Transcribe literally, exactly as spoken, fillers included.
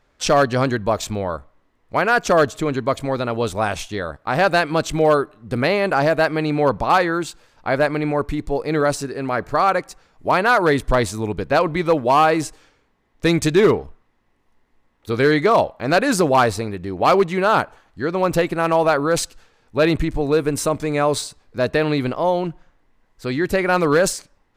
charge a hundred bucks more? Why not charge two hundred bucks more than I was last year? I have that much more demand. I have that many more buyers. I have that many more people interested in my product. Why not raise prices a little bit? That would be the wise thing to do. So there you go. And that is the wise thing to do. Why would you not? You're the one taking on all that risk, letting people live in something else that they don't even own. So you're taking on the risk.